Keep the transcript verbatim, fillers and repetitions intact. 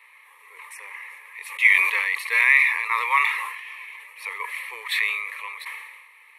But, uh, it's Dune Day today, another one. So we've got fourteen kilometres.